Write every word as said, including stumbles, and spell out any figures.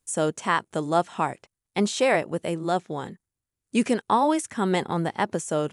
so tap the love heart and share it with a loved one. You can always comment on the episode